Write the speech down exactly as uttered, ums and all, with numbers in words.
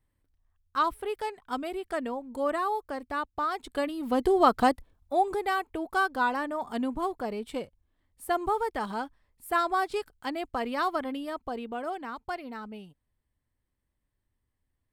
African અમેરિકનો ગોરાઓ કરતાં પાંચ ગણી વધુ વખત ઊંઘના ટૂંકા ગાળાનો અનુભવ કરે છે, સંભવતઃ સામાજિક અને પર્યાવરણીય પરિબળોના પરિણામે.